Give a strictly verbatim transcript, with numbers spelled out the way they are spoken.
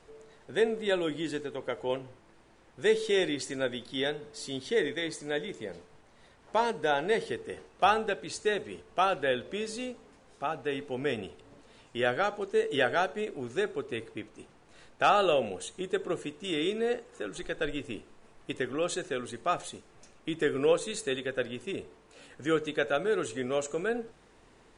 Δεν διαλογίζεται το κακόν, δε χαίρει στην αδικίαν, συγχαίρει δε στην αλήθειαν. Πάντα ανέχεται, πάντα πιστεύει, πάντα ελπίζει, πάντα υπομένει. Η, αγάποτε, η αγάπη ουδέποτε εκπίπτει. Τα άλλα όμως, είτε προφητεία είναι, θέλουν καταργηθεί, είτε γλώσσε θέλουν πάυση, είτε γνώσεις θέλει καταργηθεί. Διότι κατά μέρος γινώσκομεν,